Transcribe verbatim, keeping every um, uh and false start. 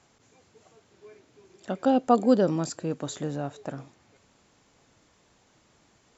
какая погода в москве послезавтра